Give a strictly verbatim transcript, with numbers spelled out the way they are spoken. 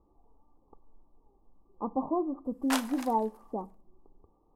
А похоже, что ты издеваешься.